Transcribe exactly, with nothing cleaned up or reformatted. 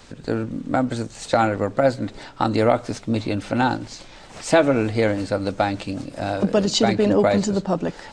There were members of the Standard were present on the Oireachtas Committee on Finance. Several hearings on the banking uh, But it should have been open crisis. to the public.